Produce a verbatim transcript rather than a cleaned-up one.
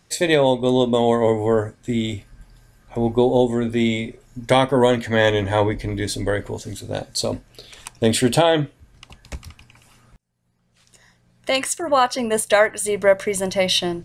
This video will go a little more over the, I will go over the Docker run command and how we can do some very cool things with that. So thanks for your time. Thanks for watching this Dart Zebra presentation.